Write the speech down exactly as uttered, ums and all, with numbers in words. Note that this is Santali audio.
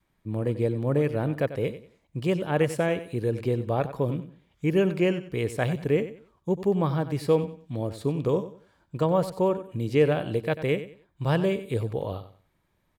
ᱢᱚᱬᱮᱜᱮᱞ ᱢᱚᱬᱮ ᱨᱟᱱ ᱠᱟᱛᱮ ᱜᱮᱞ ᱟᱨᱮᱥᱟᱭ ᱤᱨᱟᱹᱞ ᱜᱮᱞ ᱵᱟᱨ ᱠᱷᱚᱱ ᱤᱨᱟᱹᱞ ᱜᱮᱞ ᱯᱮ ᱥᱟᱹᱦᱤᱛ ᱨᱮ ᱩᱯᱚᱼᱢᱟᱦᱟᱫᱤᱥᱚᱢ ᱢᱚᱨᱥᱩᱢ ᱫᱚ ᱜᱟᱣᱟᱥᱠᱚᱨ ᱱᱤᱡᱮᱨᱟᱜ ᱞᱮᱠᱟᱛᱮ ᱵᱷᱟᱞᱮ ᱮᱦᱚᱵᱚᱜᱼᱟ ᱾